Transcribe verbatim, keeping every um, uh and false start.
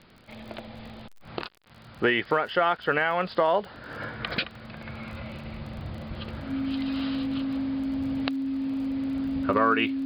The front shocks are now installed. I've already